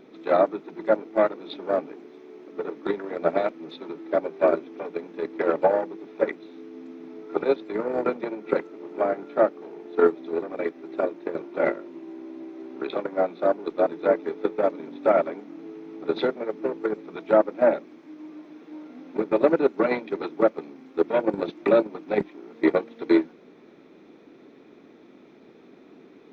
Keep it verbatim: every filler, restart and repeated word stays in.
His job is to become a part of his surroundings. A bit of greenery in the hat and a suit of camouflage clothing take care of all but the face. For this, the old Indian trick of applying charcoal serves to eliminate the telltale glare. The resulting ensemble is not exactly a Fifth Avenue styling, but is certainly appropriate for the job at hand. With the limited range of his weapon, the bowman must blend with nature if he hopes to be